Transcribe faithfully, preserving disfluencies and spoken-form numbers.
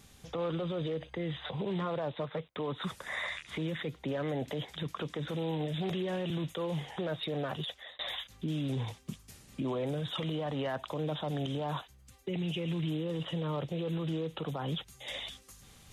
todos los oyentes, un abrazo afectuoso. Sí, efectivamente, yo creo que es un, es un día de luto nacional y, y bueno, solidaridad con la familia de Miguel Uribe, del senador Miguel Uribe Turbay.